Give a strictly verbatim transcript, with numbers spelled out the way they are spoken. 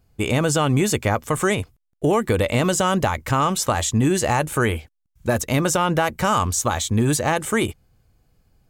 the Amazon Music app for free. Or go to amazon.com slash news ad free. That's amazon.com slash news ad free.